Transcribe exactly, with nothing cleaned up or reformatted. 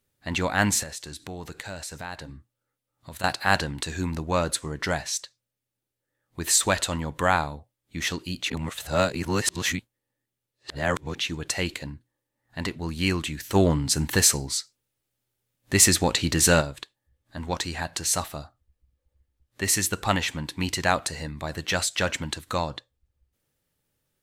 and your ancestors bore the curse of Adam, of that Adam to whom the words were addressed. With sweat on your brow you shall eat your mrth there what you were taken, and it will yield you thorns and thistles. This is what he deserved, and what he had to suffer. This is the punishment meted out to him by the just judgment of God.